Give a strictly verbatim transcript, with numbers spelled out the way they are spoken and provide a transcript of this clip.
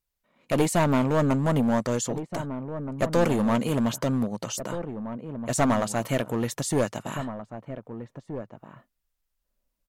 ja lisäämään luonnon monimuotoisuutta ja torjumaan ilmastonmuutosta, ja samalla saat herkullista syötävää.